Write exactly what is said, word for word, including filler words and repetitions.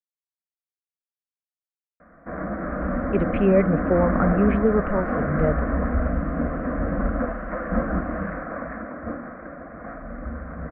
It appeared in a form unusually repulsive and deadly.